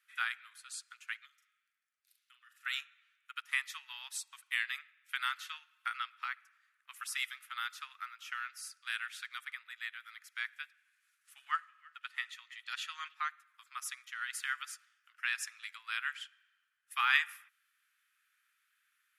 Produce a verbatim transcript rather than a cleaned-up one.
diagnosis and treatment. Number three, the potential loss of earning, financial and impact of receiving financial and insurance letters significantly later than expected. Four, the potential judicial impact of missing jury service and pressing legal letters. Five,